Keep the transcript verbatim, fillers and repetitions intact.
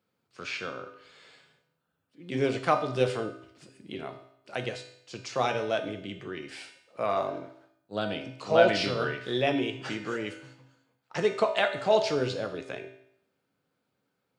for sure. There's a couple different, you know, I guess to try to let me be brief. Um, let me. Culture, let me be brief. Let me be brief. I think cu- culture is everything.